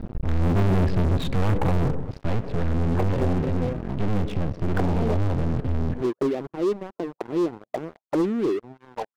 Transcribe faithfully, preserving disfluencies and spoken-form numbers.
some historical sites around India and, and getting a chance to get into the wild and, and